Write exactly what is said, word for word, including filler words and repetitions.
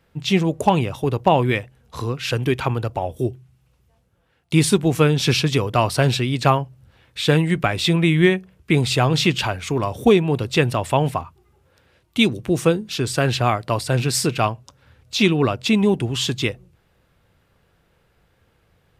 进入旷野后的抱怨和神对他们的保护。第四部分是十九到三十一章，神与百姓立约，并详细阐述了会幕的建造方法。第五部分是三十二到三十四章，记录了金牛犊事件。